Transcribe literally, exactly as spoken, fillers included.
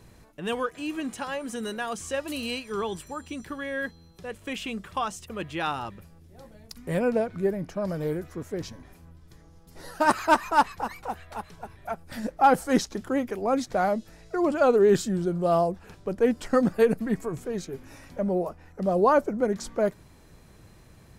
And there were even times in the now seventy-eight-year-old's working career that fishing cost him a job. Ended up getting terminated for fishing. I fished the creek at lunchtime. There was other issues involved, but they terminated me for fishing. And my, and my wife had been expecting